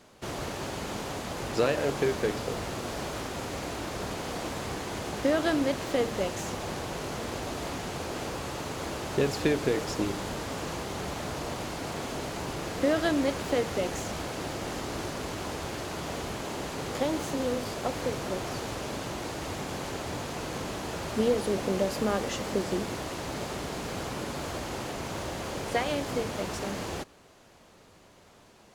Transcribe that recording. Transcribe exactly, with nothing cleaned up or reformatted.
Sei ein Filmwechsel. Höre mit Filmtext. Jetzt Filmtexten. Höre mit Filmtext. Trends News auf Filmtext. Wir suchen das Magische für Sie. Sei ein Filmwechsel.